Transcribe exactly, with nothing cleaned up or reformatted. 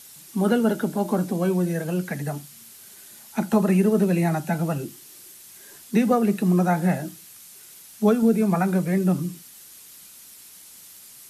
முதல்வருக்கு போக்குவரத்து ஓய்வூதியர்கள் கடிதம். அக்டோபர் இருபது வெளியான தகவல். தீபாவளிக்கு முன்னதாக ஓய்வூதியம் வழங்க வேண்டும்